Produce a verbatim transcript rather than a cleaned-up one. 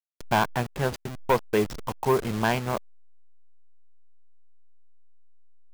and calcium phosphates occur in minor